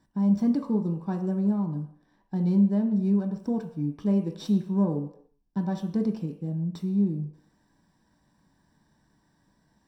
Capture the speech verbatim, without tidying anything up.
I intend to call them Chrysleriana, and in them you and a thought of you play the chief role, and I shall dedicate them to you.